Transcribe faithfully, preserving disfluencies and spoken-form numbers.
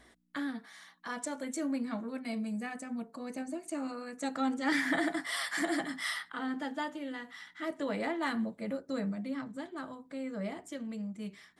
À, à cho tới trường mình học luôn này, mình giao cho một cô chăm sóc cho cho con cho. À, thật ra thì là hai tuổi á là một cái độ tuổi mà đi học rất là ok rồi á. Trường mình thì